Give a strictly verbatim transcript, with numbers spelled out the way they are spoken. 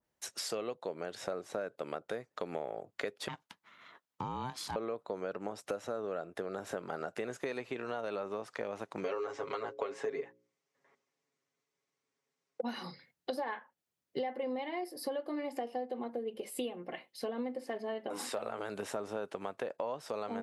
Solo comer salsa de tomate como ketchup. O solo comer mostaza durante una semana. Tienes que elegir una de las dos que vas a comer una semana. ¿Cuál sería? Wow. O sea, la primera es solo comer salsa de tomate de que siempre. Solamente salsa de tomate. Solamente salsa de tomate o solamente